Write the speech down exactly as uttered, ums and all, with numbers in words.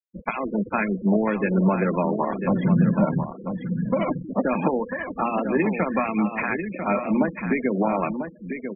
a thousand times more than the mother of all bombs. So uh, the neutron bomb packed a, a much bigger wallop, much bigger